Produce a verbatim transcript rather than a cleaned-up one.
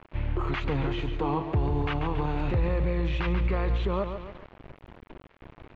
Хоч не гроші то полове, тебе жінка чо.